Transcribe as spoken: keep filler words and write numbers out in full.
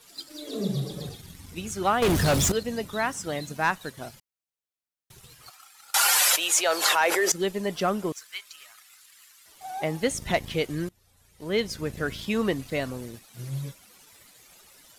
These lion cubs live in the grasslands of Africa. These young tigers live in the jungles of India. And this pet kitten lives with her human family.